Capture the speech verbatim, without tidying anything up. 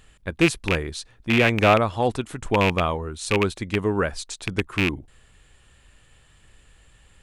At this place, the Jangada halted for twelve hours so as to give a rest to the crew.